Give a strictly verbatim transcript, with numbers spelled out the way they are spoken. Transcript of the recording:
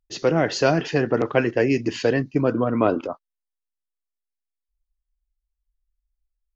L-isparar sar f'erba' lokalitajiet differenti madwar Malta.